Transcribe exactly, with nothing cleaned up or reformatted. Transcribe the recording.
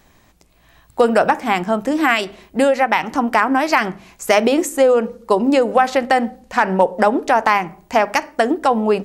Quân đội Bắc Hàn hôm thứ Hai đưa ra bản thông cáo nói rằng sẽ biến Seoul cũng như Washington thành một đống tro tàn theo cách tấn công nguyên